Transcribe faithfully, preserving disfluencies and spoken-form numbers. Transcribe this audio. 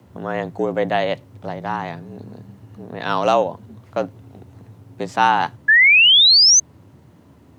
ทำไมอย่างกูไปไดเอทอะไรได้อะไม่เอาแล้วก็พิซซ่า